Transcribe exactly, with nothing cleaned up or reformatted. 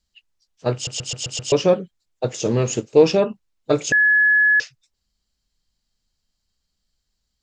ألف وتسعمية وستاشر، ألف وتسعمية وستاشر، ألف وتسعمية.